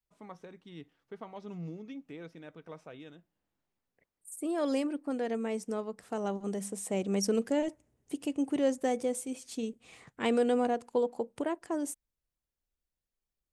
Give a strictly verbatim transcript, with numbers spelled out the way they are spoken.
foi uma série que foi famosa no mundo inteiro, assim, na época que ela saía, né? Sim, eu lembro quando eu era mais nova que falavam dessa série, mas eu nunca fiquei com curiosidade de assistir. Aí meu namorado colocou por acaso